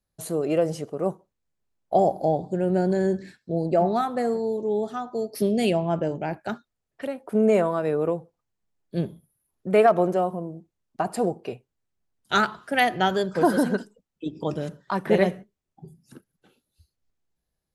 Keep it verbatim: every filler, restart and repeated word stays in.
가수 이런 식으로. 어, 어, 그러면은 뭐 영화 배우로 하고 국내 영화 배우로 할까? 그래, 국내 영화 배우로. 응. 내가 먼저 그럼 맞춰볼게. 아, 그래. 나는 벌써 생각이 있거든. 아, 내가 그래?